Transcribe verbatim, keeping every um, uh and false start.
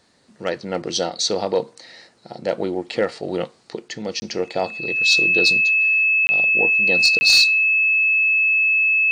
write the numbers out. So how about uh, that way we're careful, we don't put too much into our calculator so it doesn't uh, work against us.